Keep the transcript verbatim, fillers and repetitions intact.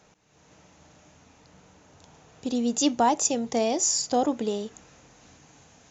переведи бате мтс сто рублей